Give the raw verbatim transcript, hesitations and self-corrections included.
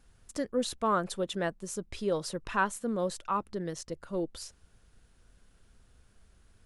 The instant response which met this appeal surpassed the most optimistic hopes.